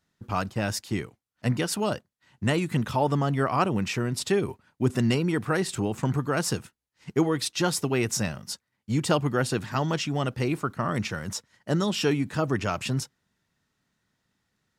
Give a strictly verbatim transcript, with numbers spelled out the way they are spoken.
podcast queue. And guess what? Now you can call them on your auto insurance too with the Name Your Price tool from Progressive. It works just the way it sounds. You tell Progressive how much you want to pay for car insurance, and they'll show you coverage options